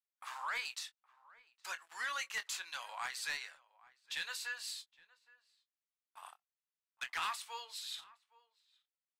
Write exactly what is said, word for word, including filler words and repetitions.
Great! But really get to know Isaiah, Genesis, uh, the Gospels,